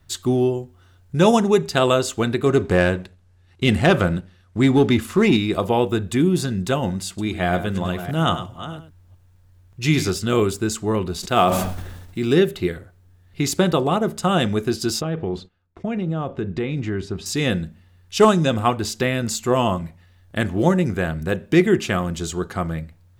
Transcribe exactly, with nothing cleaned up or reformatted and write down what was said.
school. No one would tell us when to go to bed. In heaven, we will be free of all the do's and don'ts we have in life now. Jesus knows this world is tough. He lived here. He spent a lot of time with his disciples, pointing out the dangers of sin, showing them how to stand strong, and warning them that bigger challenges were coming.